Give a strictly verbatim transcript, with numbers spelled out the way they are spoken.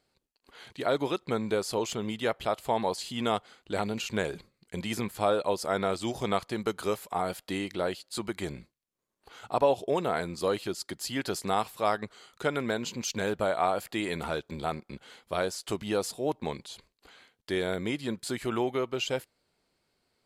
Die Algorithmen der Social-Media-Plattform aus China lernen schnell, in diesem Fall aus einer Suche nach dem Begriff AfD gleich zu Beginn. Aber auch ohne ein solches gezieltes Nachfragen können Menschen schnell bei AfD-Inhalten landen, weiß Tobias Rothmund. Der Medienpsychologe beschäftigt